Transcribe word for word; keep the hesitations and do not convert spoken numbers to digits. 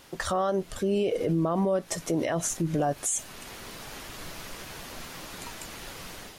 Grand Prix im Mammut den ersten Platz.